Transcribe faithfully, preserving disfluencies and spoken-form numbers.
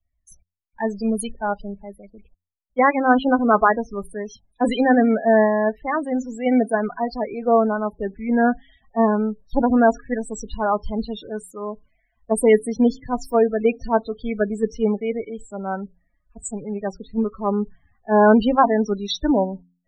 Also die Musik war auf jeden Fall sehr gut. Ja, genau, ich finde auch immer beides lustig. Also ihn dann im äh, Fernsehen zu sehen mit seinem alter Ego und dann auf der Bühne. Ähm, ich hatte auch immer das Gefühl, dass das total authentisch ist, so, dass er jetzt sich nicht krass voll überlegt hat, okay, über diese Themen rede ich, sondern hat es dann irgendwie ganz gut hinbekommen. Äh, und wie war denn so die Stimmung